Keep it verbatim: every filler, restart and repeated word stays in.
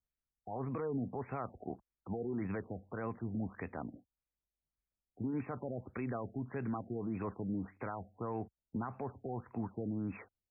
Ozbrojenú posádku tvorili zväčša strelci s mušketami. K ním sa teraz pridal suced Matejových osobných strážcov, na pospol skúsených